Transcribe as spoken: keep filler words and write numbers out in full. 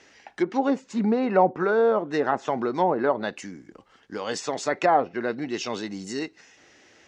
que pour estimer l'ampleur des rassemblements et leur nature. Le récent saccage de l'avenue des Champs-Élysées